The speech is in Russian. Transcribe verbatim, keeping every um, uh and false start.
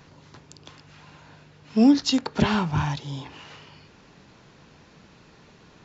мультик про аварии